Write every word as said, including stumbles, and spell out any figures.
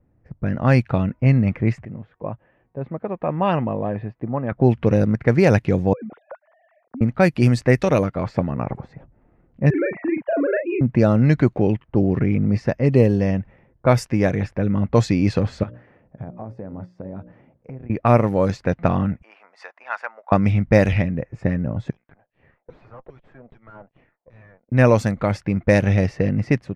päin aikaan ennen kristinuskoa. Jos me katsotaan maailmanlaajuisesti monia kulttuureja, mitkä vieläkin on voimassa, niin kaikki ihmiset ei todellakaan ole samanarvoisia. Esimerkiksi Intian nykykulttuuriin, missä edelleen kastijärjestelmä on tosi isossa asemassa ja eriarvoistetaan ihmiset ihan sen mukaan, mihin perheeseen ne on syntynyt. Jos sä satuit syntymään nelosen kastin perheeseen, niin sit sut